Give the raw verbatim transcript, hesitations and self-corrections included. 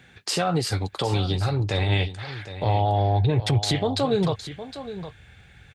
치안이 제일 걱정이긴 한데, 어, 그냥 좀 기본적인 것